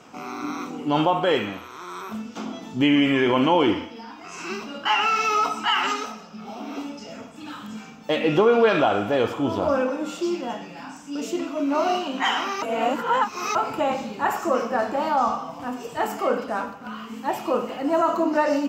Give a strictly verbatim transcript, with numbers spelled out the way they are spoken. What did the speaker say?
Non va bene? Devi venire con noi? E, e dove vuoi andare, Teo, scusa? Ora vuoi uscire? Vuoi uscire con noi? Eh, ok, ascolta Teo, ascolta, ascolta, andiamo a comprare